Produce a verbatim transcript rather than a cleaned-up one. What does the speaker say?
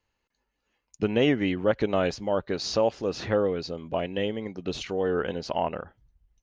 The Navy recognized Marcus' selfless heroism by naming the destroyer in his honor.